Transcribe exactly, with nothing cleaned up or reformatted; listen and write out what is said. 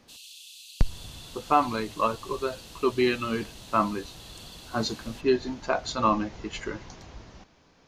The family, like other clubionoid families, has a confusing taxonomic history.